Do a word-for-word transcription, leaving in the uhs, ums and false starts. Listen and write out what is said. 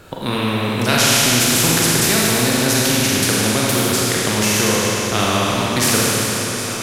Наші стосунки з пацієнтом, вони не закінчуються в момент виписки, тому що а, після